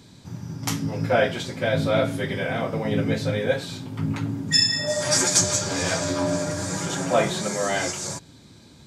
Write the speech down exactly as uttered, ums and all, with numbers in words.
Okay, just in case I have figured it out, I don't want you to miss any of this. Yeah, just placing them around.